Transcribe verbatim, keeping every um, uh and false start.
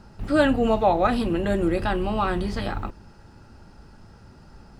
เพื่อนกูมาบอกว่าเห็นมันเดินอยู่ด้วยกันเมื่อวานที่สยาม